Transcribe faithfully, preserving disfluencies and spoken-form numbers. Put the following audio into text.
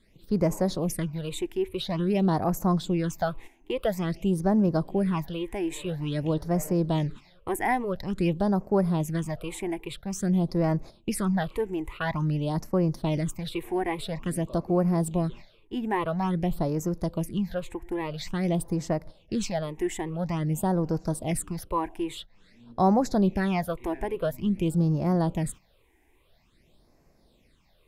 Fideszes országgyűlési képviselője már azt hangsúlyozta, kétezer-tízben még a kórház léte és jövője volt veszélyben. Az elmúlt öt évben a kórház vezetésének is köszönhetően viszont már több mint három milliárd forint fejlesztési forrás érkezett a kórházba, így mára már befejeződtek az infrastrukturális fejlesztések, és jelentősen modernizálódott az eszközpark is. A mostani pályázattal pedig az intézményi ellátást